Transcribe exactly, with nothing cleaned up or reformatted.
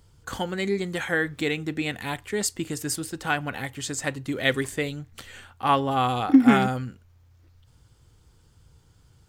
culminated into her getting to be an actress, because this was the time when actresses had to do everything, a la mm-hmm. um